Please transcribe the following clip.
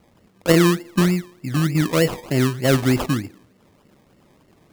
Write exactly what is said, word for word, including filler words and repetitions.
N T, D B S, and L J C.